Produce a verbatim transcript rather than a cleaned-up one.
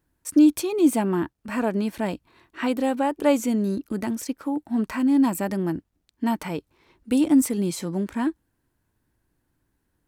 स्निथि निजामआ भारतनिफ्राय हायद्राबाद रायजोनि उदांस्रिखौ हमथानो नाजादोंमोन, नाथाय बे ओनसोलनि सुबुंफ्रा